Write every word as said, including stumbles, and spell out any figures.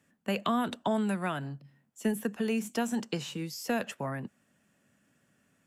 They aren't on the run, since the police doesn't issue search warrants.